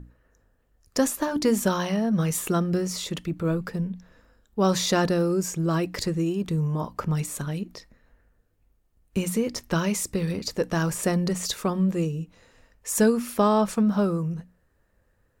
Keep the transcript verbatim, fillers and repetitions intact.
Dost thou desire my slumbers should be broken, while shadows like to thee do mock my sight? Is it thy spirit that thou sendest from thee, so far from home?